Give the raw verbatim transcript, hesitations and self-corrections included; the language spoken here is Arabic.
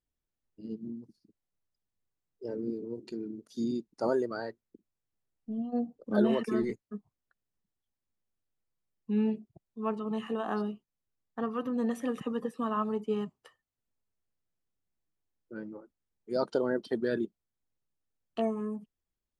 مم، يعني ممكن في تملي معاك. مم. أغنية ألومك حلوة ليه. جدا. مم. برضه أغنية حلوة قوي. أنا برضه من الناس اللي بتحب تسمع لعمرو دياب. أيوة. إيه أكتر أغنية بتحبها لي؟ آه